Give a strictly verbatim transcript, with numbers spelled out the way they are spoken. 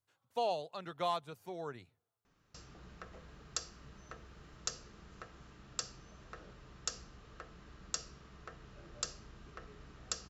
fall under God's authority.